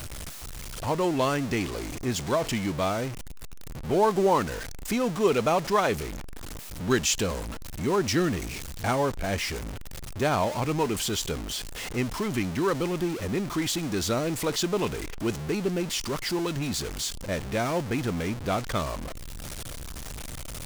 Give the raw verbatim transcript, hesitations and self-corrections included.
AutoLine Daily is brought to you by BorgWarner. Feel good about driving. Bridgestone. Your journey, our passion. Dow Automotive Systems. Improving durability and increasing design flexibility with Betamate structural adhesives at dow betamate dot com.